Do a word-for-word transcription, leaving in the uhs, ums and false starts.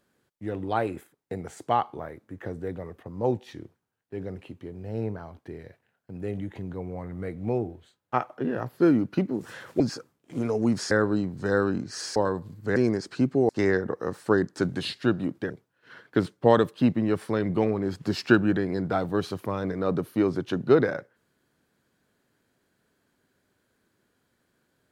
your life in the spotlight because they're going to promote you. They're going to keep your name out there, and then you can go on and make moves. I, yeah, I feel you. People, you know, we've very, very, or very, is people scared or afraid to distribute them. Because part of keeping your flame going is distributing and diversifying in other fields that you're good at.